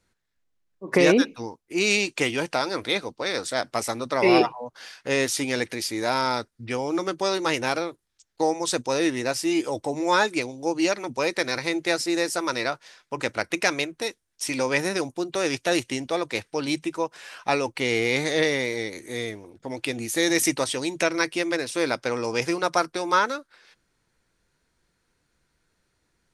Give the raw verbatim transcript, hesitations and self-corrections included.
Ok, Fíjate tú, y que ellos estaban en riesgo, pues, o sea, pasando sí, trabajo, eh, sin electricidad. Yo no me puedo imaginar cómo se puede vivir así o cómo alguien, un gobierno puede tener gente así de esa manera, porque prácticamente, si lo ves desde un punto de vista distinto a lo que es político, a lo que es, eh, eh, como quien dice, de situación interna aquí en Venezuela, pero lo ves de una parte humana,